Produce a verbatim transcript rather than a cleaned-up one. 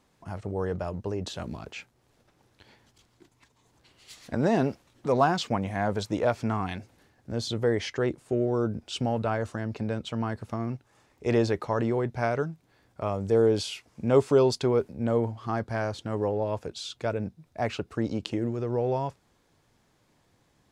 have to worry about bleed so much. And then the last one you have is the F nine. And this is a very straightforward small diaphragm condenser microphone. It is a cardioid pattern. Uh, there is no frills to it, no high pass, no roll off. It's got an actually pre-E Q'd with a roll off.